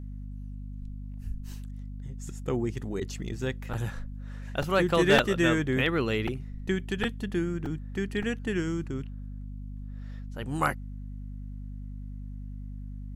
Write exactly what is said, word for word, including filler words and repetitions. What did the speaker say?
Is this the Wicked Witch music? That's what I called that, the neighbor lady. It's like, Mark.